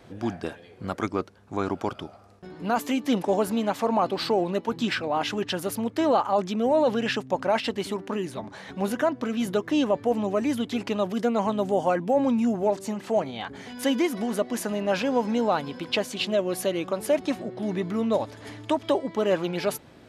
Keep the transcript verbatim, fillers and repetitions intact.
будь-де, наприклад, в аеропорту. Настрій тим, кого зміна формату шоу не потішила, а швидше засмутила, Ал Ді Меола вирішив покращити сюрпризом. Музикант привіз до Києва повну валізу тільки но виданого нового альбому New World Symphony. Цей диск був записаний наживо в Мілані під час січневої серії концертів у клубі Blue Note, тобто у перерві між